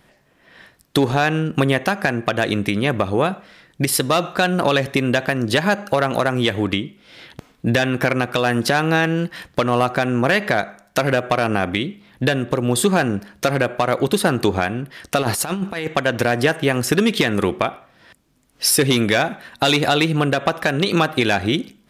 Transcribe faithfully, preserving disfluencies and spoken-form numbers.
Tuhan menyatakan pada intinya bahwa disebabkan oleh tindakan jahat orang-orang Yahudi dan karena kelancangan penolakan mereka terhadap para nabi dan permusuhan terhadap para utusan Tuhan telah sampai pada derajat yang sedemikian rupa, sehingga alih-alih mendapatkan nikmat ilahi,